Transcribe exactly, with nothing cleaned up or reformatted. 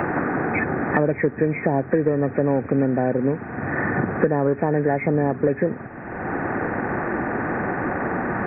അവിടെ ചുറ്റും ഷോട്ട് ഇടുമെന്നൊക്കെ നോക്കുന്നുണ്ടായിരുന്നു. പിന്നെ അവൾക്കാണെങ്കിൽ ആ സമയം അപ്പോഴേക്കും